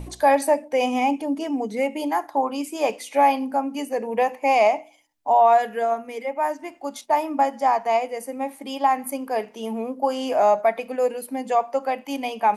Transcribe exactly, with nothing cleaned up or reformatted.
कुछ कर सकते हैं, क्योंकि मुझे भी ना थोड़ी सी एक्स्ट्रा इनकम की ज़रूरत है। और अ, मेरे पास भी कुछ टाइम बच जाता है, जैसे मैं फ्रीलांसिंग करती हूँ, कोई पर्टिकुलर उसमें जॉब तो करती नहीं,